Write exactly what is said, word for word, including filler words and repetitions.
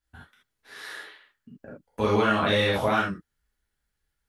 Pues bueno, eh, Juan,